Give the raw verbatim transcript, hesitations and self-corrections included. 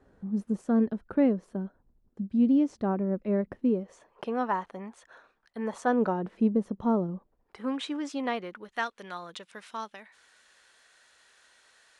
was the son of Creusa, the beauteous daughter of Erechtheus, king of Athens, and the sun god Phoebus Apollo, to whom she was united without the knowledge of her father.